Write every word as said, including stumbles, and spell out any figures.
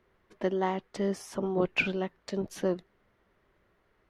The latter, somewhat reluctant, served